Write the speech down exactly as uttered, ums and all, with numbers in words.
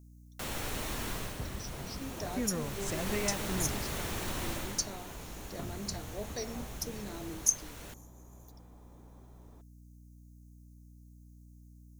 Funeral, Saturday afternoon. Unter der Manta Wochen zum Namensgeber.